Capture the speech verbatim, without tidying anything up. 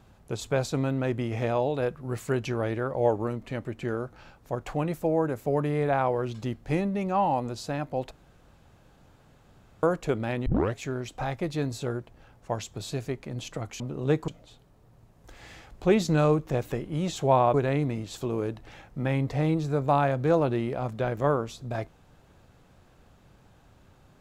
The specimen may be held at refrigerator or room temperature for twenty-four to forty-eight hours depending on the sample. Refer to manufacturer's package insert for specific instruction liquids. Please note that the eSwab Amines fluid maintains the viability of diverse bacteria.